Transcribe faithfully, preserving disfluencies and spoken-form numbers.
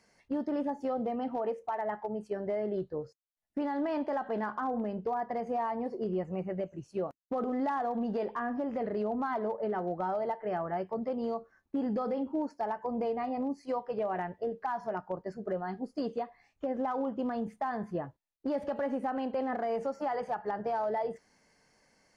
y utilización de mejores para la comisión de delitos. Finalmente, la pena aumentó a trece años y diez meses de prisión. Por un lado, Miguel Ángel del Río Malo, el abogado de la creadora de contenido, tildó de injusta la condena y anunció que llevarán el caso a la Corte Suprema de Justicia, que es la última instancia. Y es que precisamente en las redes sociales se ha planteado la discusión